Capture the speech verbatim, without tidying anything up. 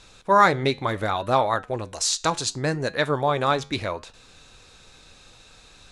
For I make my vow thou art one of the stoutest men that ever mine eyes beheld.